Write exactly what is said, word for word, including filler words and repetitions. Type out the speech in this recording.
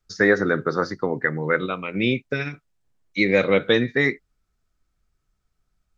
ella se le empezó así como que a mover la manita y de repente